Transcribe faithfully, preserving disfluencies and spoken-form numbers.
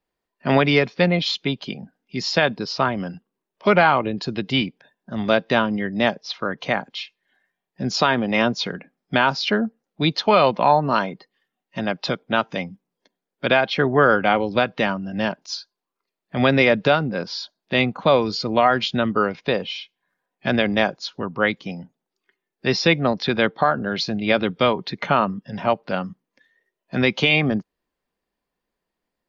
And when he had finished speaking, he said to Simon, "Put out into the deep, and let down your nets for a catch." And Simon answered, "Master, we toiled all night, and have took nothing. But at your word I will let down the nets." And when they had done this, they enclosed a large number of fish, and their nets were breaking. They signaled to their partners in the other boat to come and help them. And they came and